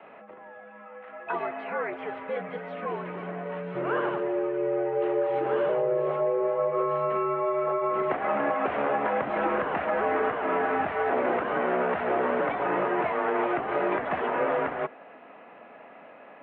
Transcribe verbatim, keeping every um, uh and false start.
Our turret has been destroyed.